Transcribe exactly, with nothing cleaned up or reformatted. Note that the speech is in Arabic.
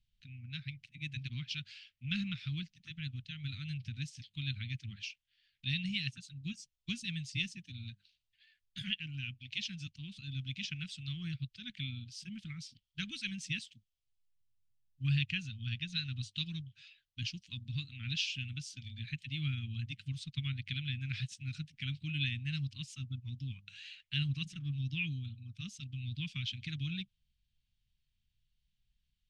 منها حاجات كتير جدا تبقى وحشه مهما حاولت تبعد وتعمل ان انترست لكل الحاجات الوحشه، لان هي اساسا جزء جزء من سياسه الابلكيشنز التواصل الابلكيشن نفسه ان هو يحط لك السم في العسل، ده جزء من سياسته. وهكذا وهكذا انا بستغرب بشوف ابهات. معلش انا بس الحته دي وهديك فرصه طبعا للكلام، لان انا حاسس ان انا خدت الكلام كله لان انا متاثر بالموضوع انا متاثر بالموضوع ومتاثر بالموضوع فعشان كده بقول لك